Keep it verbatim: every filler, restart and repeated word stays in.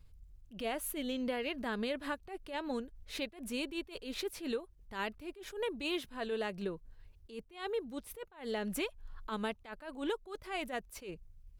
Gas সিলিণ্ডারের দামের ভাগটা কেমন সেটা যে দিতে এসেছিল তার থেকে শুনে বেশ ভালো লাগল। এতে আমি বুঝতে পারলাম যে আমার টাকাগুলো কোথায় যাচ্ছে।